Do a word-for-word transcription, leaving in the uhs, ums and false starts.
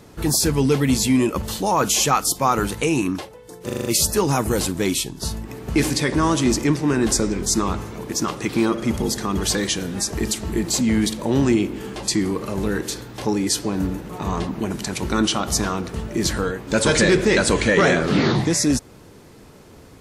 American Civil Liberties Union applauds ShotSpotter's aim, they still have reservations. If the technology is implemented so that it's not it's not picking up people's conversations, it's it's used only to alert police when um, when a potential gunshot sound is heard. That's okay. That's a good thing. That's okay. Right. Yeah. This is